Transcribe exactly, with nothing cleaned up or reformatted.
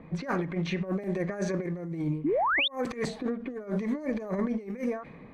residenziali, principalmente case per bambini, o altre strutture al di fuori della famiglia immediata.